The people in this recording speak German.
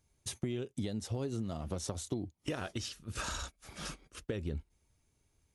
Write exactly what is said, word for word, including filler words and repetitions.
Spiel Jens Heusener, was sagst du? Ja, ich... Belgien.